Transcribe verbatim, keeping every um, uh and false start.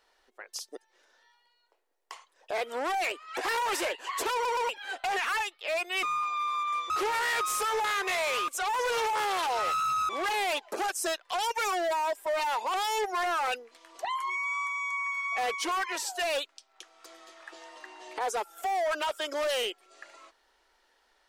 France. And Ray powers it to the right, and I and it grand salami. It's over the wall. Ray puts it over the wall for a home run, and Georgia State has a four nothing lead.